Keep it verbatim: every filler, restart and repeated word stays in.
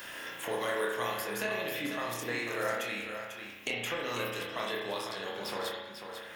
four by word prompts. I'm sending in a few prompts today that are actually internal if this project wasn't an open source